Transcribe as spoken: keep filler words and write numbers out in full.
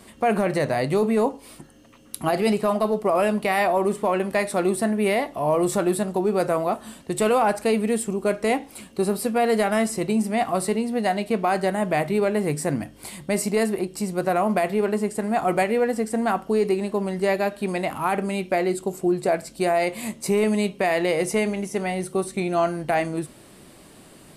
पर घर जाता है। जो भी हो, आज मैं दिखाऊंगा वो प्रॉब्लम क्या है और उस प्रॉब्लम का एक सॉल्यूशन भी है और उस सॉल्यूशन को भी बताऊंगा। तो चलो आज का ये वीडियो शुरू करते हैं। तो सबसे पहले जाना है सेटिंग्स में और सेटिंग्स में जाने के बाद जाना है बैटरी वाले सेक्शन में। मैं सीरियस एक चीज़ बता रहा हूँ बैटरी वाले सेक्शन में, और बैटरी वाले सेक्शन में आपको ये देखने को मिल जाएगा कि मैंने आठ मिनट पहले इसको फुल चार्ज किया है, छः मिनट पहले छः मिनट से मैं इसको स्क्रीन ऑन टाइम यूज़